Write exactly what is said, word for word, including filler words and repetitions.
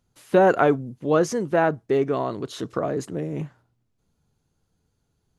that I wasn't that big on, which surprised me.